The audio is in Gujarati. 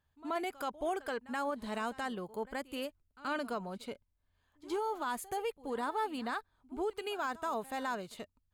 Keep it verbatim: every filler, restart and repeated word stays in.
મને કપોળ કલ્પનાઓ ધરાવતા લોકો પ્રત્યે અણગમો છે, જેઓ વાસ્તવિક પુરાવા વિના ભૂતની વાર્તાઓ ફેલાવે છે.